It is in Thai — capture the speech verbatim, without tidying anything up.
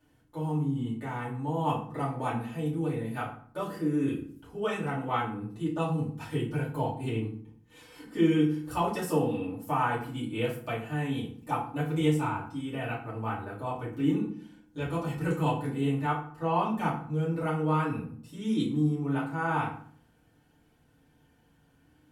ก็มีการมอบรางวัลให้ด้วยนะครับก็คือถ้วยรางวัลที่ต้องไปประกอบเองคือเขาจะส่งไฟล์ พี ดี เอฟ ไปให้กับนักวิทยาศาสตร์ที่ได้รับรางวัลแล้วก็ไปปริ้นแล้วก็ไปประกอบกันเองครับพร้อมกับเงินรางวัลที่มีมูลค่า